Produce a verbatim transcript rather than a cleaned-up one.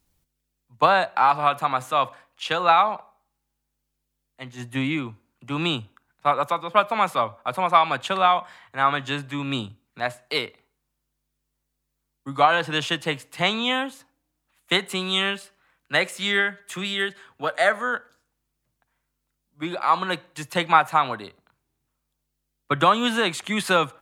But I also have to tell myself, chill out and just do you. Do me. That's, that's what I told myself. I told myself I'm going to chill out and I'm going to just do me. And that's it. Regardless if this shit takes ten years, fifteen years, next year, two years, whatever, we, I'm going to just take my time with it. But don't use the excuse of,